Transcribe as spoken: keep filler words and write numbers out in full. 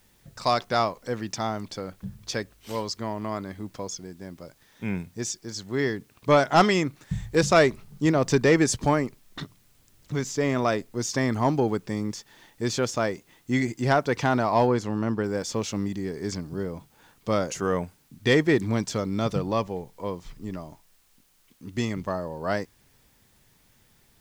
clocked out every time to check what was going on and who posted it then. But mm. it's it's weird. But I mean, it's like, you know, to David's point with saying like with staying humble with things, it's just like you you have to kind of always remember that social media isn't real. But true. David went to another level of, you know, being viral, right?